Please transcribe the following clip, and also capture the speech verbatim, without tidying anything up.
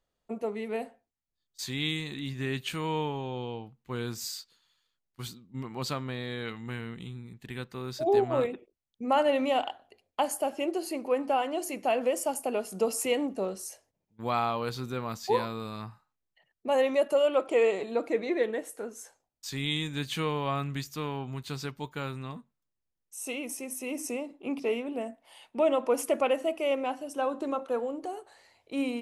¿Cuánto vive? Sí, y de hecho, pues, pues, m- o sea, me, me intriga todo ese tema. Uy, madre mía, hasta ciento cincuenta años y tal vez hasta los doscientos. Wow, eso es demasiado. Madre mía, todo lo que, lo que viven estos. Sí, de hecho, han visto muchas épocas, ¿no? Sí, sí, sí, sí, increíble. Bueno, pues ¿te parece que me haces la última pregunta?